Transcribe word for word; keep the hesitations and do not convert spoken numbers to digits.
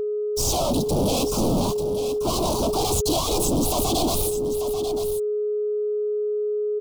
勝利と栄光は我が誇らしき主に捧げます。